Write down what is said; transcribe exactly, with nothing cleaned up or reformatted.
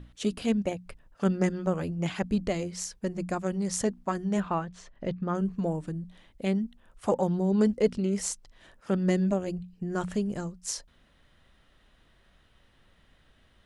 She came back, remembering the happy days when the governess had won their hearts at Mount Morven, and, for a moment at least, remembering nothing else.